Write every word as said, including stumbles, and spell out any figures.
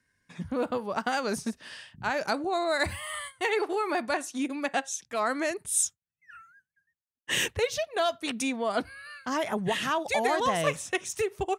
I was, I, I wore, I wore my best UMass garments. They should not be D one. I how Dude, are they? Like sixty-four